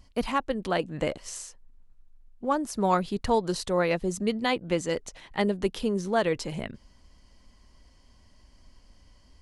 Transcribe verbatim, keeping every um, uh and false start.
It happened like this. Once more he told the story of his midnight visit and of the king's letter to him.